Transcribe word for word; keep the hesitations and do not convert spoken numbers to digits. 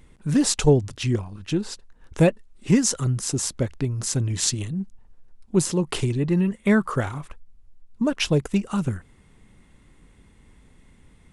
This told the geologist that his unsuspecting Sanusian was located in an aircraft much like the other.